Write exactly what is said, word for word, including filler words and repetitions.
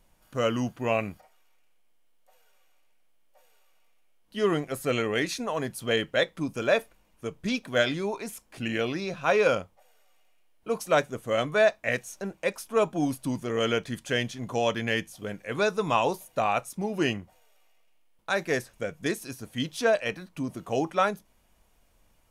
per loop run. During acceleration on its way back to the left, the peak value is clearly higher. Looks like the firmware adds an extra boost to the relative change in coordinates whenever the mouse starts moving. I guess that this is a feature added to the code lines